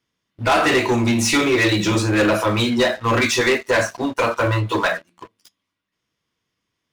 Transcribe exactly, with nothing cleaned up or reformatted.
Date le convinzioni religiose della famiglia, non ricevette alcun trattamento medico.